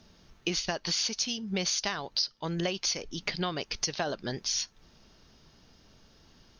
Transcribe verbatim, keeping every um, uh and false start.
is that the city missed out on later economic developments.